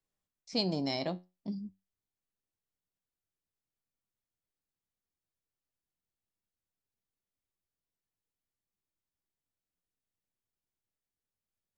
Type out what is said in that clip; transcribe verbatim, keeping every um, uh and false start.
sin dinero. Ujú.